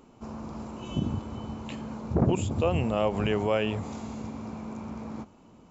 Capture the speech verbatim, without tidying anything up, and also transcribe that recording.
устанавливай